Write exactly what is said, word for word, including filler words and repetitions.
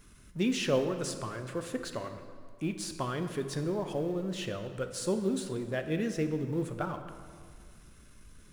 These show where the spines were fixed on. Each spine fits into a hole in the shell, but so loosely that it is able to move about.